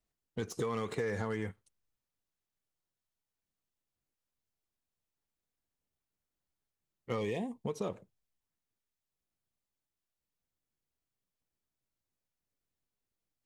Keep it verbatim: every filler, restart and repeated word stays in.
It's going okay. How are you? Oh yeah? What's up?